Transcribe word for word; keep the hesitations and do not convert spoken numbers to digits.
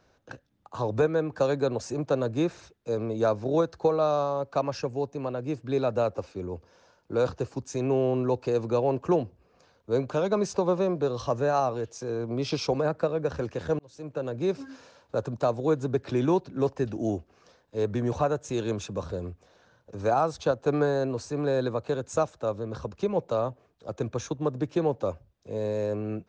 הרבה מהם כרגע נושאים את הנגיף, הם יעברו את כל כמה שבועות עם הנגיף בלי לדעת אפילו. לא יחטפו צינון, לא כאב גרון, כלום. והם כרגע מסתובבים ברחבי הארץ. מי ששומע כרגע, חלקכם נושאים את הנגיף, ואתם תעברו את זה בכלילות, לא תדעו. במיוחד הצעירים שבכם. ואז כשאתם נוסעים לבקר את סבתא ומחבקים אותה, אתם פשוט מדביקים אותה.